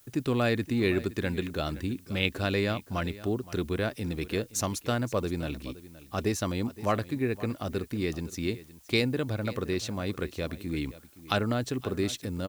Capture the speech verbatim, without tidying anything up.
ആയിരത്തി തൊള്ളായിരത്തി എഴുപത്തിരണ്ടിൽ ഗാന്ധി മേഘാലയ, മണിപ്പൂർ, ത്രിപുര എന്നിവയ്ക്ക് സംസ്ഥാന പദവി നൽകി. അതേസമയം വടക്കുകിഴക്കൻ അതിർത്തി ഏജൻസിയെ കേന്ദ്രഭരണ പ്രദേശമായി പ്രഖ്യാപിക്കുകയും അരുണാചൽ പ്രദേശ് എന്ന്